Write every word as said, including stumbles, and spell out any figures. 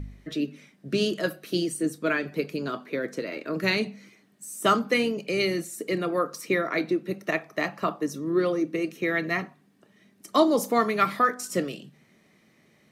Be of peace is what I'm picking up here today, okay? Something is in the works here. I do pick that, that cup is really big here, and that it's almost forming a heart to me.